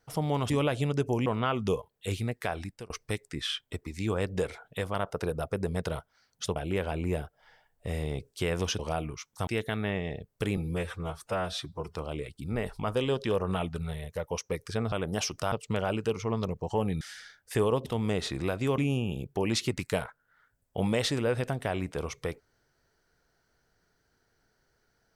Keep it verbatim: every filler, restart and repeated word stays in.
μόνος ότι όλα γίνονται πολύ. Ο Ρονάλντο έγινε καλύτερος παίκτης επειδή ο Έντερ έβαρα από τα τριάντα πέντε μέτρα στο Γαλλία-Γαλλία ε, και έδωσε το Γάλλους. Θα τι έκανε πριν μέχρι να φτάσει η Πορτογαλιακή. Ναι, μα δεν λέω ότι ο Ρονάλντο είναι κακός παίκτης. Ένας αλλά μια σουτά από τους μεγαλύτερους όλων των εποχών είναι. Θεωρώ ότι το Μέση, δηλαδή όλοι πολύ σχετικά. Ο Μέση δηλαδή θα ήταν καλύτερος παίκτης.